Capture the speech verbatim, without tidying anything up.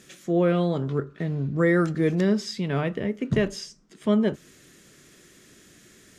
foil and, and rare goodness. You know, I, I think that's fun that